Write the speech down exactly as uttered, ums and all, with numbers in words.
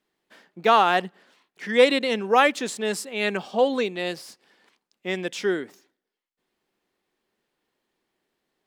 God, created in righteousness and holiness in the truth.